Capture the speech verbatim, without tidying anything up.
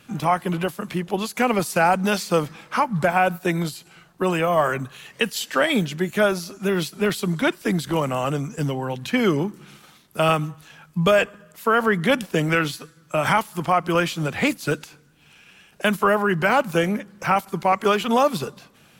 and talking to different people, just kind of a sadness of how bad things really are. And it's strange because there's there's some good things going on in, in the world too. Um, but for every good thing, there's uh, half the population that hates it. And for every bad thing, half the population loves it.